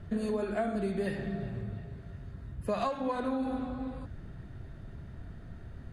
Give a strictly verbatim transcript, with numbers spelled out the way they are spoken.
والأمر به. فأول